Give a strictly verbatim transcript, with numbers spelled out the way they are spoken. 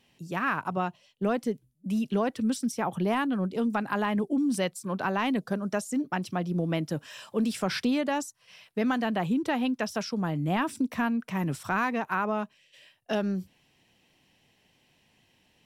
Ja, aber Leute, die Leute müssen es ja auch lernen und irgendwann alleine umsetzen und alleine können. Und das sind manchmal die Momente. Und ich verstehe das, wenn man dann dahinter hängt, dass das schon mal nerven kann, keine Frage. Aber ähm,